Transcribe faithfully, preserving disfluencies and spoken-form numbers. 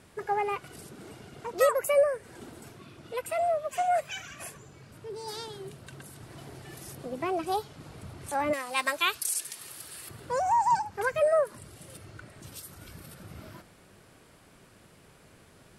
Makawala. Hindi, buksan mo. Laksan mo, buksan mo. Hindi yan. Di ba, laki? So ano, labang ka? Hawakan mo.